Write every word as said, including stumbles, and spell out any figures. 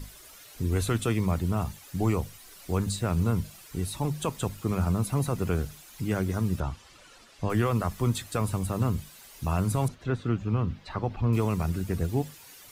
이 외설적인 말이나 모욕, 원치 않는 이 성적 접근을 하는 상사들을 이야기합니다. 어, 이런 나쁜 직장 상사는 만성 스트레스를 주는 작업 환경을 만들게 되고